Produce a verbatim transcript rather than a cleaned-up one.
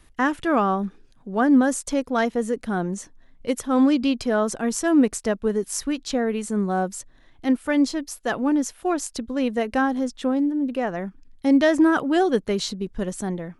After all, one must take life as it comes. Its homely details are so mixed up with its sweet charities and loves and friendships that one is forced to believe that God has joined them together and does not will that they should be put asunder.